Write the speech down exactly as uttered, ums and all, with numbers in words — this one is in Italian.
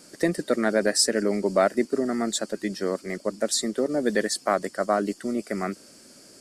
Potente tornare ad essere Longobardi per una manciata di giorni, guardarsi intorno e vedere spade, cavalli, tuniche,